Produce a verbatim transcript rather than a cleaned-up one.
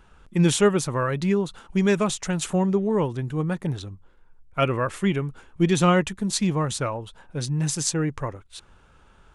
In the service of our ideals, we may thus transform the world into a mechanism. Out of our freedom, we desire to conceive ourselves as necessary products.